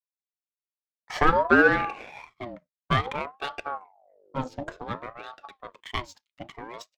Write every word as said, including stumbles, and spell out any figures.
Cranberry and Brandon Baker was collaborated with cast guitarist